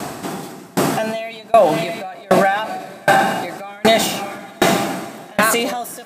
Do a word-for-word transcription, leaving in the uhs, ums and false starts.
And there you go. You've got your wrap, your garnish. And see how simple.